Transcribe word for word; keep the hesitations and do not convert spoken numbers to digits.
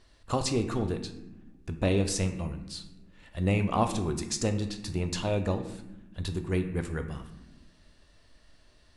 Cartier called it the Bay of Saint Lawrence, a name afterwards extended to the entire Gulf and to the great river above.